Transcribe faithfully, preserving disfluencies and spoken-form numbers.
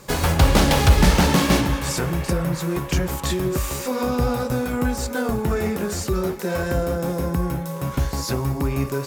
Sometimes we drift too far, there is no way to slow down. So we the